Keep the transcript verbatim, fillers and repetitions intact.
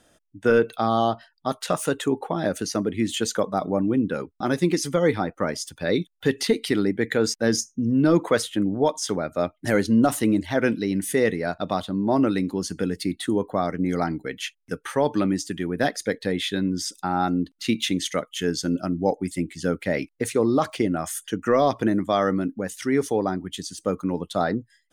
that are are tougher to acquire for somebody who's just got that one window. And I think it's a very high price to pay, particularly because there's no question whatsoever, there is nothing inherently inferior about a monolingual's ability to acquire a new language. The problem is to do with expectations and teaching structures and, and what we think is okay. If you're lucky enough to grow up in an environment where three or four languages are spoken all the time,